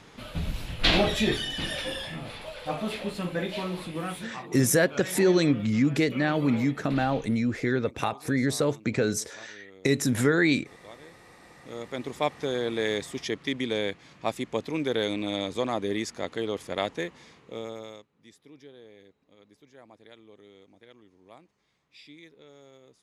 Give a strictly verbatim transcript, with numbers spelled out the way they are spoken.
Is that the feeling you get now when you come out and you hear the pop for yourself? Because it's very... Pentru faptele susceptibile a fi pătrundere în zona de risc a căilor ferate, distrugere, distrugerea materialelor, materialului rulant și